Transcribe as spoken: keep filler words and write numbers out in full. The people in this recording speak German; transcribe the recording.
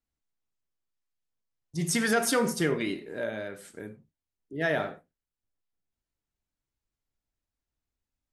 Die Zivilisationstheorie. Äh, f- äh, ja, ja.